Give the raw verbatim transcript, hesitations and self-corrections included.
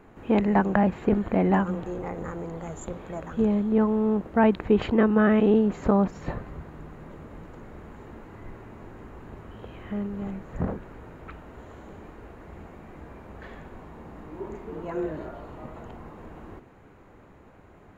Yan lang guys, simple lang. Ang dinner namin guys, simple lang. Yan, yung fried fish na may sauce. Yan guys. Yummy.